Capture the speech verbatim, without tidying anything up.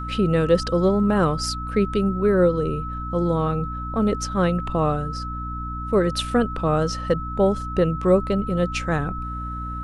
He noticed a little mouse creeping wearily along on its hind paws, for its front paws had both been broken in a trap.